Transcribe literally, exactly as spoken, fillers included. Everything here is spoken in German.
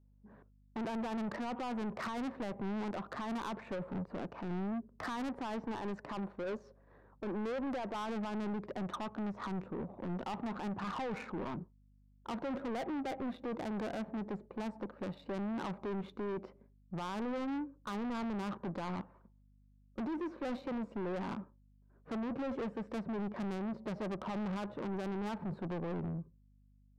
Und an seinem Körper sind keine Flecken und auch keine Abschürfung zu erkennen, keine Zeichen eines Kampfes, und neben der Badewanne liegt ein trockenes Handtuch und auch noch ein paar Hausschuhe. Auf dem Toilettenbecken steht ein geöffnetes Plastikfläschchen, auf dem steht Valium, Einnahme nach Bedarf. Und dieses Fläschchen ist leer. Vermutlich ist es das Medikament, das er bekommen hat, um seine Nerven zu beruhigen.